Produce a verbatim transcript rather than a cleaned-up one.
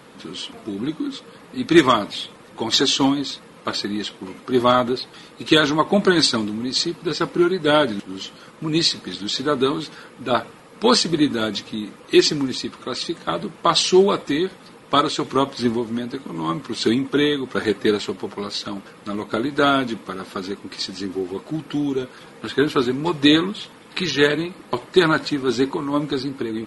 públicos e privados, concessões, parcerias público-privadas, e que haja uma compreensão do município dessa prioridade dos munícipes, dos cidadãos, da possibilidade que esse município classificado passou a ter para o seu próprio desenvolvimento econômico, para o seu emprego, para reter a sua população na localidade, para fazer com que se desenvolva a cultura. Nós queremos fazer modelos que gerem alternativas econômicas e emprego.